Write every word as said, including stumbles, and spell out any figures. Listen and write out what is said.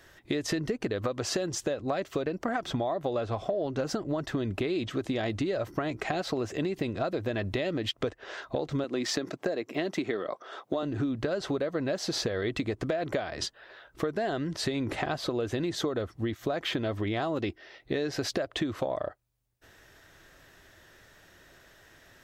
It's indicative of a sense that Lightfoot, and perhaps Marvel as a whole, doesn't want to engage with the idea of Frank Castle as anything other than a damaged but ultimately sympathetic anti-hero, one who does whatever necessary to get the bad guys. For them, seeing Castle as any sort of reflection of reality is a step too far.